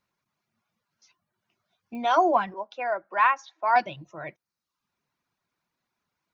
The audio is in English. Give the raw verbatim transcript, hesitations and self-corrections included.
No one will care a brass farthing for it.